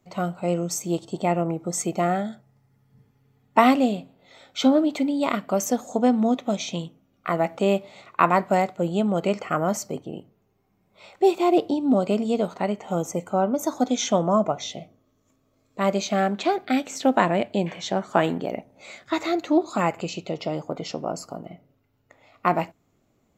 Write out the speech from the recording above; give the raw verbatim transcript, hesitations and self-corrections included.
تانک‌های روسی یکدیگر را می‌بوسیدن؟ بله، شما میتونید یه عکاس خوب مد باشین. البته اول باید با یه مدل تماس بگیرید. بهتره این مدل یه دختر تازه کار مثل خود شما باشه. بعدش هم چند عکس رو برای انتشار خواهیم گرفت. قطعاً طول خواهد کشید تا جای خودش رو باز کنه. البته